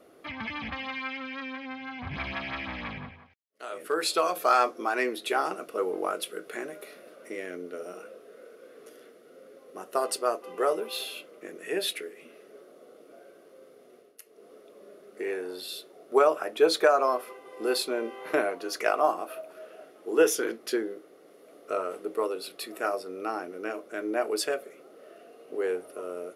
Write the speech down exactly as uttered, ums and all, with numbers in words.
Uh, first off, I, my name's John. I play with Widespread Panic, and uh, my thoughts about the brothers and the history is, well, I just got off listening, I just got off listening to uh, the Brothers of two thousand nine, and that, and that was heavy with uh,